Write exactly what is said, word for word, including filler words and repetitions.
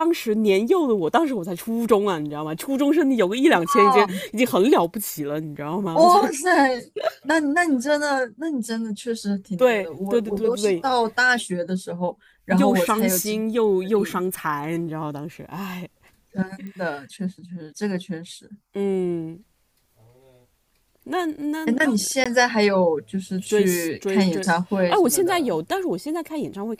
当时年幼的我，当时我才初中啊，你知道吗？初中生有个一两千已经、哦、已经很了不起了，你知道吗？哇塞，那那你真的，那你真的确实挺对的。对对对对，我都是到大学的时候，然后我又伤心又又伤财，你知道当时，哎，真的确实确实这个确实，嗯。那那那你现在还有就是去看演唱会？哎，我现在有，但是我现在看演唱会